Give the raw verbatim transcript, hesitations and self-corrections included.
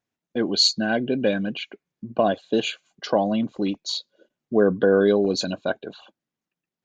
It was snagged and damaged by fish trawling fleets, where burial was ineffective.